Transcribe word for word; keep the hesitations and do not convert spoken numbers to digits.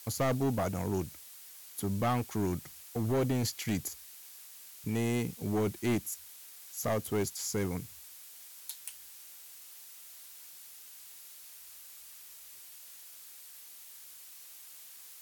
Osabo Ibadan Road to Bank Road, Warden Street ní Ward eight, Southwest seven.